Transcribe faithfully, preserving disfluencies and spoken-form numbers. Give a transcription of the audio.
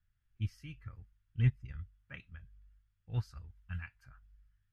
His sequel, Lithium, Bateman, also an actor.